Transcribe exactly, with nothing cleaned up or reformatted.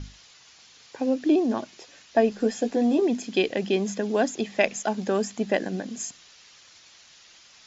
Probably not, but it could certainly mitigate against the worst effects of those developments.